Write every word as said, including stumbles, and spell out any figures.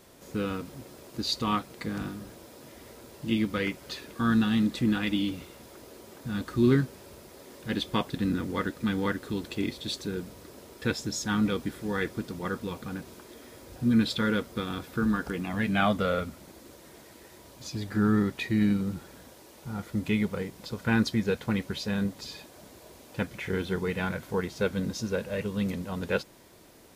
the the stock uh, Gigabyte R nine two ninety uh, cooler. I just popped it in the water my water-cooled case just to test the sound out before I put the water block on it. I'm going to start up uh, Furmark right now. Right now the this is Guru two uh, from Gigabyte. So fan speed's at twenty percent. Temperatures are way down at forty-seven. This is at idling and on the desktop.